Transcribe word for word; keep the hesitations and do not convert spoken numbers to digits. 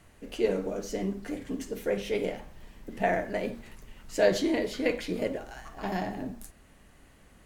The cure was then get into the fresh air, apparently. So she, she actually had uh,